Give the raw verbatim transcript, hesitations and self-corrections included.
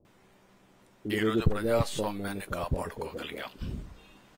ఈరోజు ప్రజాస్వామ్యాన్ని కాపాడుకోగలిగాం.